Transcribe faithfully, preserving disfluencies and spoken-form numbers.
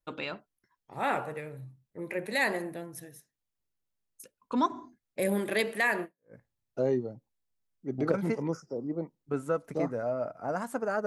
europeo. Ah, pero un replan entonces. ¿Cómo؟ Es un replan. ايوه، بيبقى وكان في في النص تقريبا. بالظبط صح. كده، اه على حسب العدد